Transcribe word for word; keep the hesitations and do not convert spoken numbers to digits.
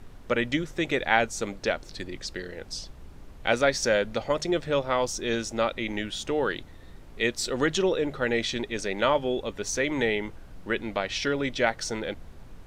but I do think it adds some depth to the experience. As I said, The Haunting of Hill House is not a new story. Its original incarnation is a novel of the same name written by Shirley Jackson and